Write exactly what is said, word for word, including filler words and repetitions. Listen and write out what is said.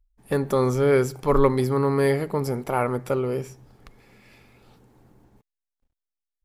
Entonces, por lo mismo no me deja concentrarme tal vez.